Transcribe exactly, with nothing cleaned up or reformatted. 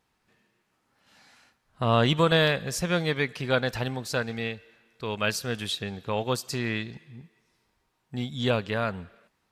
아, 이번에 새벽 예배 기간에 담임 목사님이 또 말씀해 주신 그 어거스틴이 이야기한